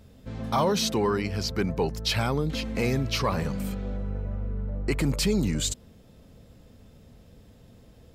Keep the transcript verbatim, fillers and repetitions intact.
Our story has been both challenge and triumph. It continues